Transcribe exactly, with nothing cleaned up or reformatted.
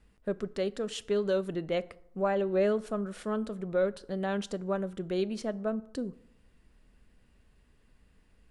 Her potatoes spilled over the deck, while a wail from the front of the boat announced that one of the babies had bumped too.